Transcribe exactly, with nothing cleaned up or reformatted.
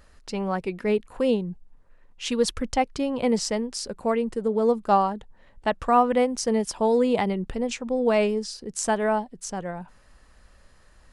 acting like a great queen. She was protecting innocence according to the will of God, that providence in its holy and impenetrable ways, et cetera, et cetera.